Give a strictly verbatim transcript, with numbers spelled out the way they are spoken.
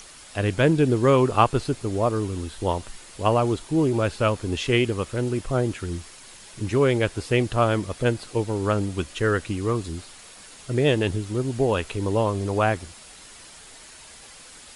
At a bend in the road opposite the water lily swamp, while I was cooling myself in the shade of a friendly pine tree, enjoying at the same time a fence overrun with Cherokee roses, a man and his little boy came along in a wagon.